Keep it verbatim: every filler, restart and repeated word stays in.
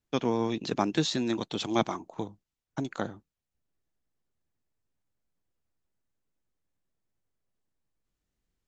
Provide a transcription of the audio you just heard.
저도 이제 만들 수 있는 것도 정말 많고 하니까요.